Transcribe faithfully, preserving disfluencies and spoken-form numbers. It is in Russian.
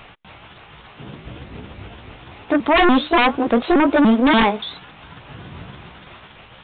Тупой несчастный, почему ты не знаешь?